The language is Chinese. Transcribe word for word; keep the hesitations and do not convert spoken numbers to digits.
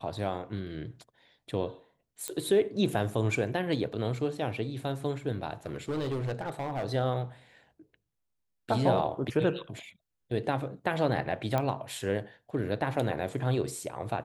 好像嗯，就虽虽一帆风顺，但是也不能说像是一帆风顺吧？怎么说呢？就是大房好像比大房，较比较我觉得老实，对大房大少奶奶比较老实，或者是大少奶奶非常有想法。